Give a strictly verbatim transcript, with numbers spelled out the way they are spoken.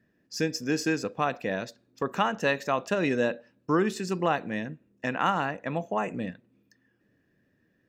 Since this is a podcast, for context, I'll tell you that Bruce is a black man and I am a white man.